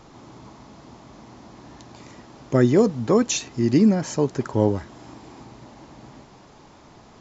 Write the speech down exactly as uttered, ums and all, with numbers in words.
поет дочь ирина салтыкова